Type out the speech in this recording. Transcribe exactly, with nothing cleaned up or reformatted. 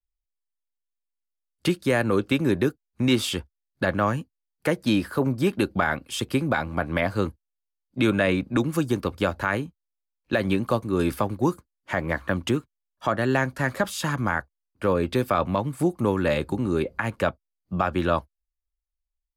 Triết gia nổi tiếng người Đức Nietzsche đã nói, cái gì không giết được bạn sẽ khiến bạn mạnh mẽ hơn. Điều này đúng với dân tộc Do Thái. Là những con người phong quốc, hàng ngàn năm trước, họ đã lang thang khắp sa mạc rồi rơi vào móng vuốt nô lệ của người Ai Cập, Babylon.